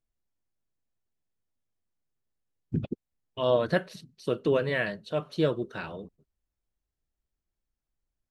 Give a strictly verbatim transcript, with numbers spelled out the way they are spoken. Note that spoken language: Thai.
เออถ้าส่วนตัวเนี่ยชอบเที่ยวภูเขา